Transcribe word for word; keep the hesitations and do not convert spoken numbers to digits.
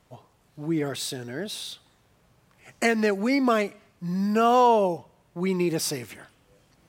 we are sinners, and that we might know we need a Savior.